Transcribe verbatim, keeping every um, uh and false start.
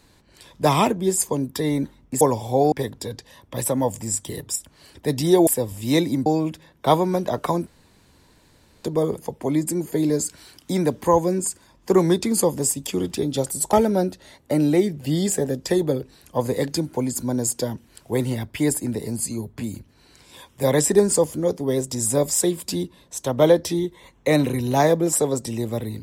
The Hartbeesfontein is all whole impacted by some of these gaps. The D A was severely imposed government accountable for policing failures in the province through meetings of the Security and Justice Parliament and laid these at the table of the acting police minister when he appears in the N C O P. The residents of North West deserve safety, stability, and reliable service delivery.